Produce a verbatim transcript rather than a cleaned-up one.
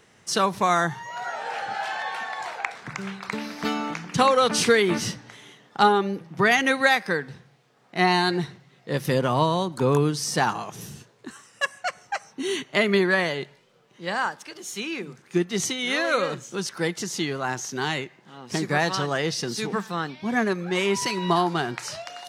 So far. Total treat. Um, brand new record. And if it all goes south. Amy Ray. Yeah, it's good to see you. Good to see it you. Really it was great to see you last night. Oh, Congratulations. Super fun. Super fun. What an amazing moment.